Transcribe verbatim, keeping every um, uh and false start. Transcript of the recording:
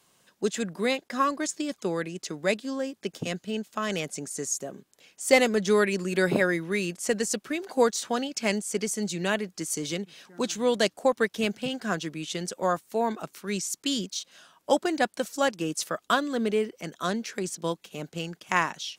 which would grant Congress the authority to regulate the campaign financing system. Senate Majority Leader Harry Reid said the Supreme Court's twenty ten Citizens United decision, which ruled that corporate campaign contributions are a form of free speech, opened up the floodgates for unlimited and untraceable campaign cash.